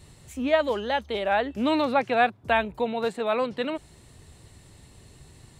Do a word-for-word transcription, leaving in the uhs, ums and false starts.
demasiado lateral, no nos va a quedar tan cómodo ese balón. Tenemos